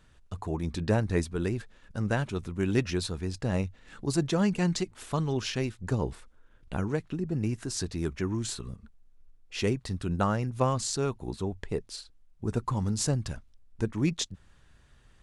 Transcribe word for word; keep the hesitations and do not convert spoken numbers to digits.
according to Dante's belief and that of the religious of his day, was a gigantic funnel-shaped gulf directly beneath the city of Jerusalem, shaped into nine vast circles or pits, with a common center that reached